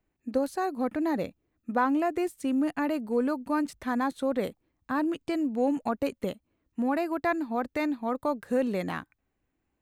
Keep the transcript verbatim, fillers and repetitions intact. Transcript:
ᱫᱚᱥᱟᱨ ᱜᱷᱚᱴᱚᱱᱟ ᱨᱮ ᱵᱟᱝᱞᱟᱫᱮᱥ ᱥᱤᱢᱟᱹ ᱟᱲᱮ ᱜᱳᱞᱳᱠᱜᱚᱧᱡᱽ ᱛᱷᱟᱱᱟ ᱥᱳᱨ ᱨᱮ ᱟᱨ ᱢᱤᱫᱴᱟᱝ ᱵᱳᱢ ᱚᱴᱮᱡ ᱛᱮ ᱢᱚᱬᱮ ᱜᱚᱴᱟᱝ ᱦᱚᱨᱛᱮᱱ ᱦᱚᱲ ᱠᱚ ᱜᱷᱟᱹᱞ ᱞᱮᱱᱟ ᱾